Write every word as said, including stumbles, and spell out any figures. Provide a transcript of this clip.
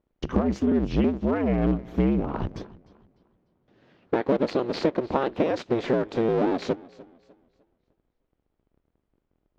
Chrysler Jeep Ram Fiat. Back with us on the second podcast. Be sure to uh, subscribe.